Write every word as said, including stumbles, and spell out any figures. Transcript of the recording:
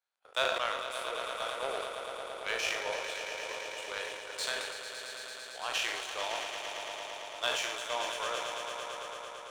At that moment, Philip knew all, where she was, where he had sent her, why she was gone, and that she was gone forever.